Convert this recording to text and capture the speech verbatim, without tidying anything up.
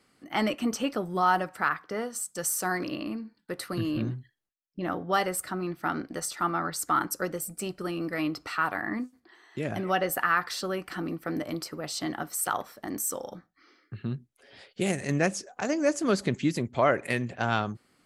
And it can take a lot of practice discerning between, mm-hmm. you know, what is coming from this trauma response or this deeply ingrained pattern, yeah. and what is actually coming from the intuition of self and soul. Mm-hmm. Yeah. And that's, I think that's the most confusing part. And um,